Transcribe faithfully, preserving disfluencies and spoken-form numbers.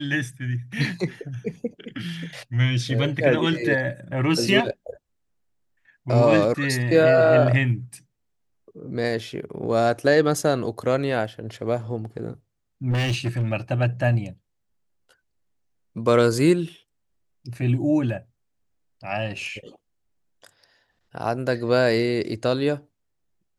الليست دي. ماشي، يبقى انت كده ادي قلت ايه؟ روسيا، أذواق. اه، وقلت روسيا. الهند. ماشي، وهتلاقي مثلا اوكرانيا عشان شبههم كده. ماشي، في المرتبة التانية. برازيل. في الأولى. عاش. عندك بقى ايه؟ ايطاليا.